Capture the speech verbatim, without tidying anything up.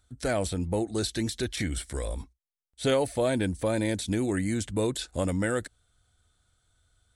thousand boat listings to choose from. Sell, find, and finance new or used boats on America.